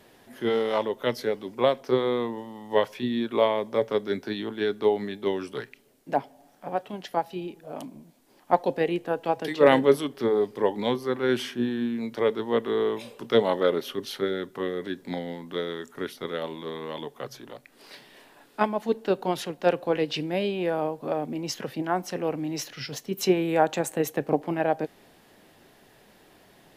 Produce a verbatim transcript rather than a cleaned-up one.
că alocația dublată va fi la data de întâi iulie două mii douăzeci și doi. Da, atunci va fi um, acoperită toată Sigur, cererea. Am văzut uh, prognozele și, într-adevăr, uh, putem avea resurse pe ritmul de creștere al uh, alocațiilor. Am avut consultări colegii mei, uh, uh, Ministrul Finanțelor, Ministrul Justiției. Aceasta este propunerea pe